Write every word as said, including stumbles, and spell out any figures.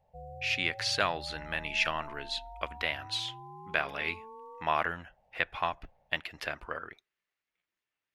She excels in many genres of dance: ballet, modern, hip-hop, and contemporary.